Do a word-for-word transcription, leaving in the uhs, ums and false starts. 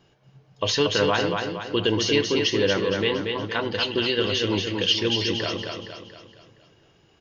El seu treball potencia considerablement el camp d'estudi de la significació musical.